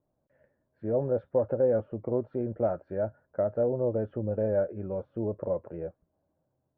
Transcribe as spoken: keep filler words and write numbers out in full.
Si omnes portarea su crucie in placia, cata uno resumerea illo a su proprie.